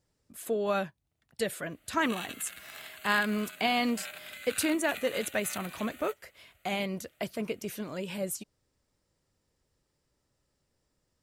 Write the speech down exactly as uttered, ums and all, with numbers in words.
four different timelines. Um, and it turns out that it's based on a comic book, and I think it definitely has